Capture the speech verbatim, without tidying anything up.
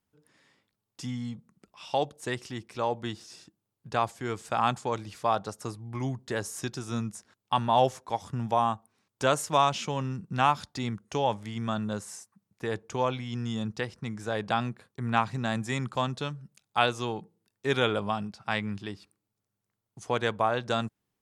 die hauptsächlich, glaube ich, dafür verantwortlich war, dass das Blut der Citizens am Aufkochen war. Das war schon nach dem Tor, wie man es der Torlinientechnik sei Dank im Nachhinein sehen konnte. Also irrelevant eigentlich. Bevor der Ball dann